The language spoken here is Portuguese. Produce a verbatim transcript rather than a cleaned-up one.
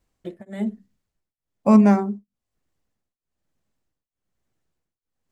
né? Ou não?